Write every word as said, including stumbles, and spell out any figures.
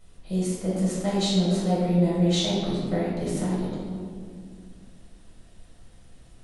His detestation of slavery in every shape was very decided.